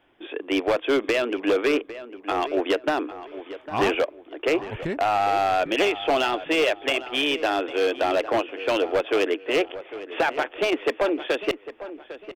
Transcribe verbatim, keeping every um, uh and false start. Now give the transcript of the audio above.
des voitures B M W en, au Vietnam, ah. déjà. Okay? Okay. Euh, mais là, ils se sont lancés à plein pied dans, euh, dans la construction de voitures électriques. Ça appartient, c'est pas une société.